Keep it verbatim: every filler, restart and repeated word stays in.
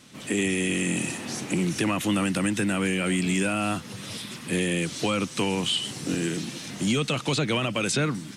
Eh, en el tema fundamentalmente navegabilidad, eh, puertos eh, y otras cosas que van a aparecer